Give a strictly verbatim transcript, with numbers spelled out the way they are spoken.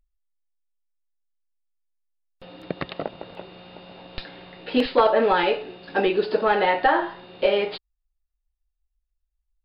Peace, love, and light. A me gusta planeta. It's